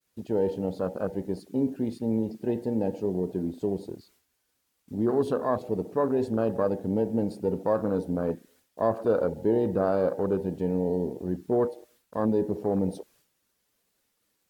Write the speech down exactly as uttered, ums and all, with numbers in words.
situation of South Africa's increasingly threatened natural water resources. We also asked for the progress made by the commitments the department has made after a very dire Auditor General report on their performance